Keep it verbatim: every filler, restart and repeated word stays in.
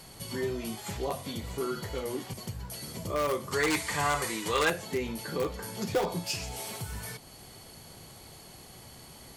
really fluffy fur coat. Oh, grave comedy. Well, that's Dane Cook.